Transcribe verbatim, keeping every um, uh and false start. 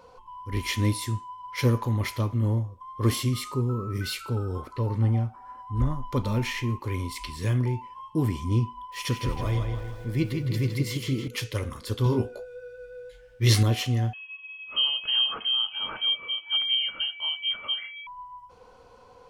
річницю широкомасштабного російського військового вторгнення на подальші українські землі у війні, що триває від дві тисячі чотирнадцятого року. Відзначення